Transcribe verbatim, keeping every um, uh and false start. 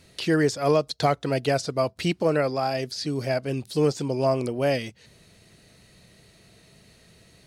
Curious, I love to talk to my guests about people in their lives who have influenced them along the way.